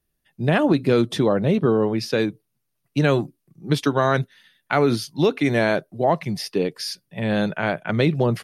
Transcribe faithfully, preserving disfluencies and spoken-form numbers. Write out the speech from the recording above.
Now we go to our neighbor and we say, you know, Mister Ron, I was looking at walking sticks and I, I made one